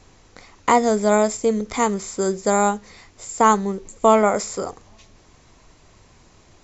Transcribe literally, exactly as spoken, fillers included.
At the same time the sum follows.